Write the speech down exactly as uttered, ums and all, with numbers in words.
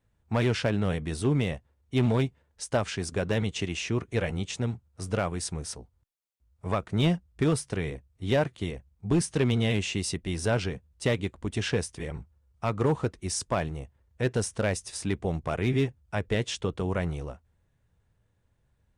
мое шальное безумие и мой, ставший с годами чересчур ироничным, здравый смысл. В окне пестрые, яркие, быстро меняющиеся пейзажи, тяги к путешествиям, а грохот из спальни, эта страсть в слепом порыве, опять что-то уронила.